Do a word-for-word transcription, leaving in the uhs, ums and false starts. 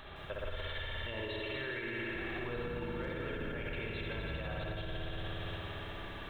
and is carried with regular crankcase vent gaskets.